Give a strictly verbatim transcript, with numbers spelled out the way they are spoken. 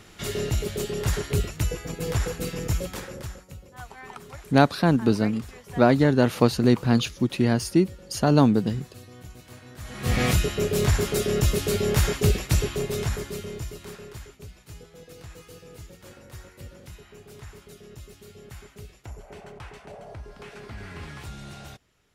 لبخند بزنید و اگر در فاصله پنج فوتی هستید سلام بدهید.